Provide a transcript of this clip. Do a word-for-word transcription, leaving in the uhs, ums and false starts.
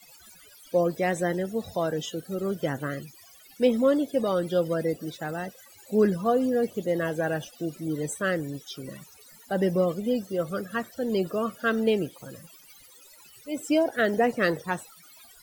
با گزنه و خار شتر و گون. مهمانی که به آنجا وارد می شود، گلهایی را که به نظرش خوب می رسند می چیند و به باقی گیاهان حتی نگاه هم نمی کند. بسیار اندکند کس